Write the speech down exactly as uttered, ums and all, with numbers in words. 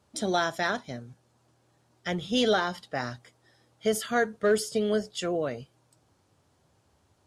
to laugh at him. And he laughed back, his heart bursting with joy.